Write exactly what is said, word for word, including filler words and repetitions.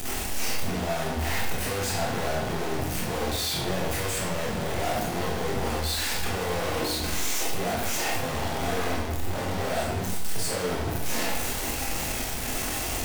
And the first time that I believe was, yeah, the first one that I got the logo was Pearls. Yeah. Um, um, yeah. So